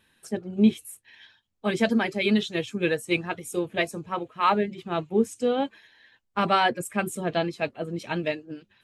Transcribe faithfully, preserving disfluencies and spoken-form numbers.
Ich hatte nichts. Und ich hatte mal Italienisch in der Schule, deswegen hatte ich so vielleicht so ein paar Vokabeln, die ich mal wusste. Aber das kannst du halt da nicht, also nicht anwenden.